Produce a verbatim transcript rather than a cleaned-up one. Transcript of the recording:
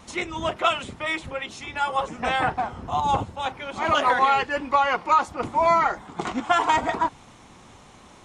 Seen the look on his face when he seen I wasn't there. Oh, fuck, it was hilarious. I don't know why I didn't buy a bus before.